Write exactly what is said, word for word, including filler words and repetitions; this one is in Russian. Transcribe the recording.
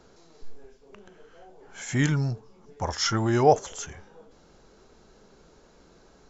фильм паршивые овцы